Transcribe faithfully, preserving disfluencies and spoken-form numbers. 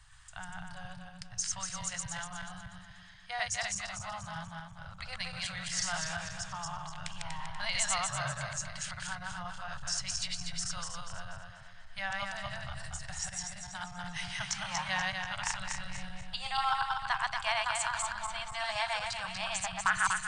And uh, it's four years in now. Yeah, it's doing quite well now. At the beginning it was really slow, it was hard. But yeah, and it is hard work, it's a different kind of hard work to teaching in school. But yeah, yeah, yeah, it's better than it is now. Yeah, yeah, absolutely. You know, that at the get-go, something nearly every day makes